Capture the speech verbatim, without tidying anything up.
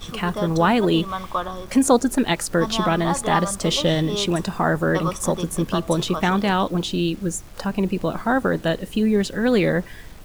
Catherine Wiley consulted some experts. She brought in a statistician. She went to Harvard and consulted some people. And she found out when she was talking to people at Harvard that a few years earlier,